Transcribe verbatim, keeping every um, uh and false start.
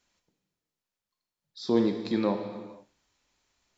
соник кино